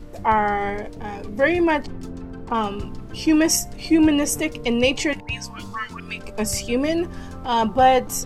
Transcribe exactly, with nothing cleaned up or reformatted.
are uh, very much um, humus, humanistic in nature. These would make us human, uh, but